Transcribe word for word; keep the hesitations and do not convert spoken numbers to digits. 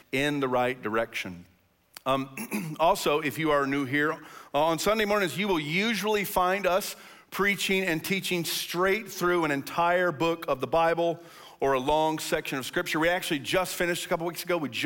in the right direction. Um, also, if you are new here, uh, on Sunday mornings, you will usually find us preaching and teaching straight through an entire book of the Bible or a long section of Scripture. We actually just finished a couple weeks ago. We